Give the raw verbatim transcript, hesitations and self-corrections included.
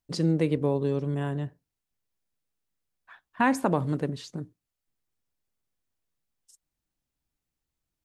Cinde gibi oluyorum yani. Her sabah mı demiştin?